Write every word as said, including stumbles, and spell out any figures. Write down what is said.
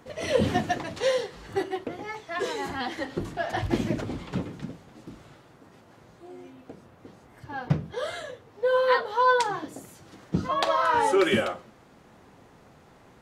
Surya.